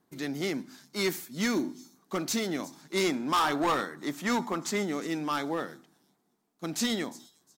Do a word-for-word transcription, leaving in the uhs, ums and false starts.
in him if you continue in my word. If you continue in my word. Continue.